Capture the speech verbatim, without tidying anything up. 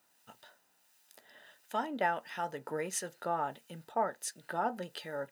up. Find out how the grace of God imparts godly character